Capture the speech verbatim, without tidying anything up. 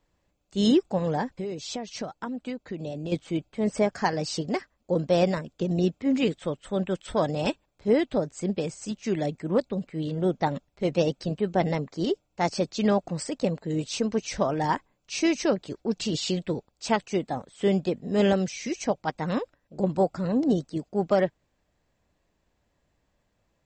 Di Gongla, the Sharcho Amdu Kune Nezu Tunse Kala Signa, Gombena, Gemi Bunri So Chondo Chone, Pöto Zimbe Sijula Gurotong Kuin Ludang, Pebe Kintu Banamki, Tachachino Consekem Ku Chimbu Chola, Chuchoki Uti Shildu, Chakjudan, Sunde Mulam Shuchok Patang, Gombokang Niki Kubar.